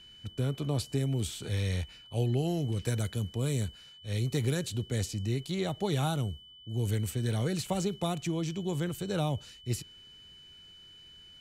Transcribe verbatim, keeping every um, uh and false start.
Portanto, nós temos, é, ao longo até da campanha, é, integrantes do P S D que apoiaram o governo federal. Eles fazem parte hoje do governo federal. Esse